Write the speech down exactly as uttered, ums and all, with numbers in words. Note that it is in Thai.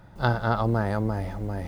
อ่าอ่าเอาใหม่เอาใหม่เอาใหม่